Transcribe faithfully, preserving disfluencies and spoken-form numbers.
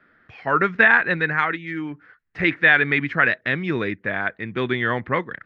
part of that? And then how do you take that and maybe try to emulate that in building your own program?